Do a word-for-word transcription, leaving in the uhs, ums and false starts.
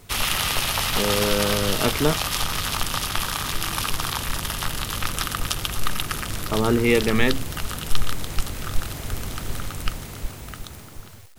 أكلة. طب هل هي جماد؟